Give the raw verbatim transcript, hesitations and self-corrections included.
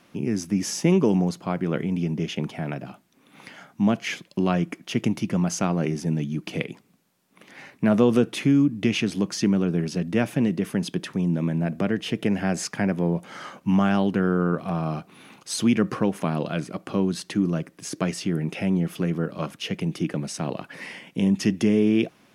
is the single most popular Indian dish in Canada, much like chicken tikka masala is in the U K. Now, though the two dishes look similar, there's a definite difference between them, and that butter chicken has kind of a milder, uh, sweeter profile as opposed to like the spicier and tangier flavor of chicken tikka masala. And today,